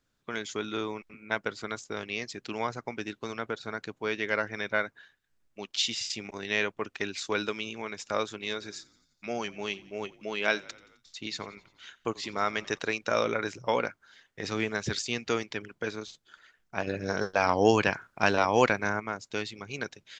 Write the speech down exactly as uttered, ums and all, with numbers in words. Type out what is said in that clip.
con el sueldo de una persona estadounidense. Tú no vas a competir con una persona que puede llegar a generar muchísimo dinero porque el sueldo mínimo en Estados Unidos es muy, muy, muy, muy alto. Sí, son aproximadamente treinta dólares la hora. Eso viene a ser ciento veinte mil pesos a la la hora, a la hora nada más. Entonces, imagínate,